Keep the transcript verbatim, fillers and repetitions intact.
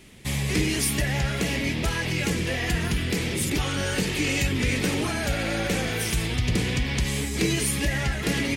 Is there anybody out there who's gonna give me the words? Is there any